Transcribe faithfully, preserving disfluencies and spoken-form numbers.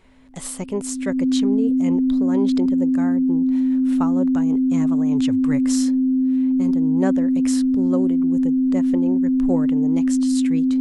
A second struck a chimney and plunged into the garden, followed by an avalanche of bricks. And another exploded with a deafening report in the next street.